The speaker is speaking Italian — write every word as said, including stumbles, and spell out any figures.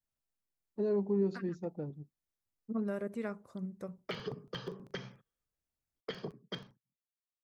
ed ero curioso di sapere. Allora, ti racconto.